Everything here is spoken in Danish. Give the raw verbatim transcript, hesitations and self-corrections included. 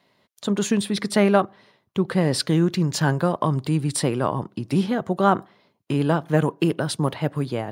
som du synes, vi skal tale om. Du kan skrive dine tanker om det, vi taler om i det her program, eller hvad du ellers måtte have på hjertet.